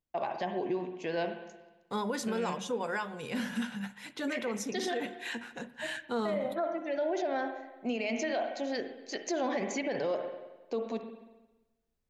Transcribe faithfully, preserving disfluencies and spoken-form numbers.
道吧？然后我又觉得，嗯，为什么老是嗯，我让你？就那种情绪。就是。对，嗯然后我就觉得为什么你连这个就是这这种很基本的都不